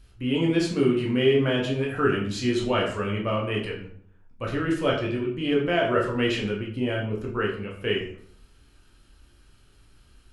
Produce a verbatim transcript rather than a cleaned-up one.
Being in this mood, you may imagine it hurt him to see his wife running about naked, but he reflected it would be a bad reformation that began with the breaking of faith.